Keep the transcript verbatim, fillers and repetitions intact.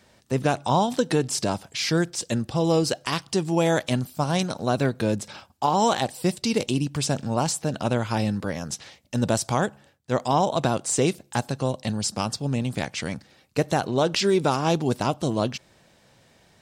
They've got all the good stuff, shirts and polos, activewear, and fine leather goods, all at fifty to eighty percent less than other high-end brands. And the best part? They're all about safe, ethical, and responsible manufacturing. Get that luxury vibe without the luxury.